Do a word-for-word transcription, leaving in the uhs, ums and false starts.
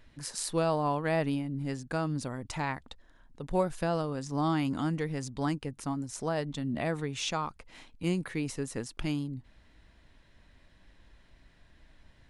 swell already and his gums are attacked. The poor fellow is lying under his blankets on the sledge, and every shock increases his pain.